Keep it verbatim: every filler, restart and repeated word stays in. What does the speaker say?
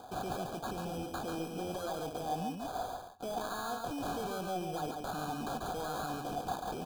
If this opportunity to reiterate again, there are considerable wait times for our university.